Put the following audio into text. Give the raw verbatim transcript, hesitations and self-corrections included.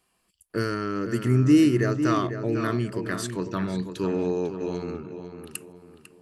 Uhm, dei Green Day in realtà ho un amico che ascolta molto, mhmm